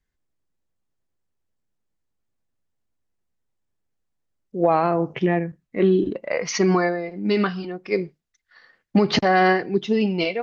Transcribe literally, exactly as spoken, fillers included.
Wow, claro. Él eh, se mueve, me imagino que mucha, mucho dinero